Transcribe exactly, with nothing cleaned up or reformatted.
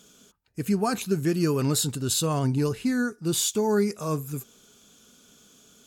If you watch the video and listen to the song, you'll hear the story of the